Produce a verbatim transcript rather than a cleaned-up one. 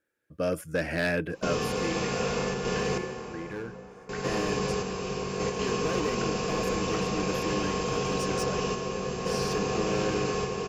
above the head of the, the reader. And your writing often gives me the feeling that this is like simpler